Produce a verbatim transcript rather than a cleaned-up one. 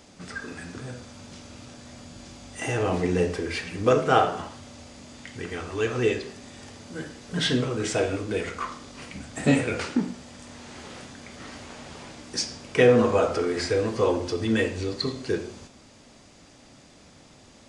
E avevamo il letto che si ribaltava, le canne pareti, mi sembrava di stare in albergo. Che avevano fatto questo? Avevano tolto di mezzo tutte